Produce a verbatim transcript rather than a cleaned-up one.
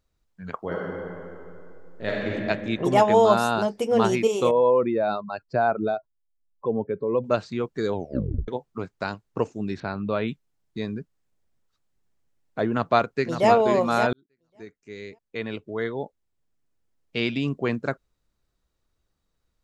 en el juego. Eh, Aquí, aquí Mira como que vos, más, no tengo más ni idea. historia, más charla, como que todos los vacíos que dejó el juego lo están profundizando ahí, ¿entiendes? Hay una parte, una Mira parte vos. mal de que en el juego Ellie encuentra